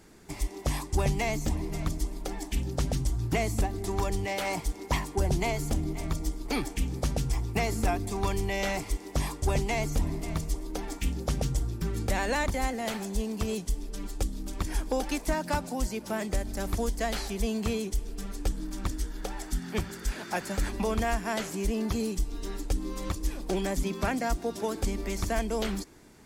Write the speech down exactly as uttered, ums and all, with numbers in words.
Nessa, Nessa tuone, when Nessa, mm. Nessa tuone, when Nessa. Dala dala ni nyingi, ukitaka kuzipanda tafuta shilingi. mm. Ata mbona haziringi, unazipanda popote pesa ndo